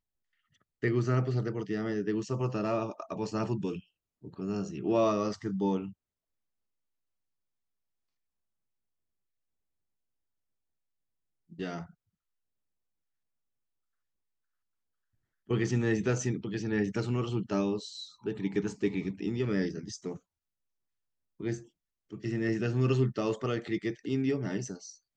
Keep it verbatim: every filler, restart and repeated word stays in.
¿Te gusta apostar deportivamente? ¿Te gusta apostar a, apostar a fútbol? O cosas así. O a básquetbol. Ya. Porque si necesitas, si- porque si necesitas unos resultados de cricket, de cricket indio, me avisas, listo. Porque, es- porque si necesitas unos resultados para el cricket indio, me avisas.